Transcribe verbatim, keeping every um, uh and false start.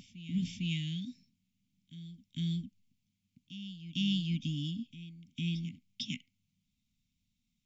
Rufia, out, A U D, and cat.